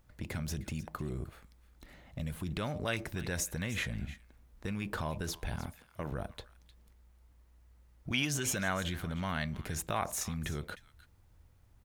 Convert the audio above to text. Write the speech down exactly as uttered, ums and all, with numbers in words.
becomes a deep groove. And if we don't like the destination, then we call this path a rut. We use this analogy for the mind because thoughts seem to occur